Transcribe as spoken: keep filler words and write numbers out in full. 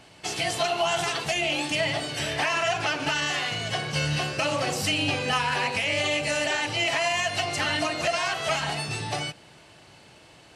Guess what was I thinking? Out of my mind. Though it seemed like a good idea at the time, what will I find?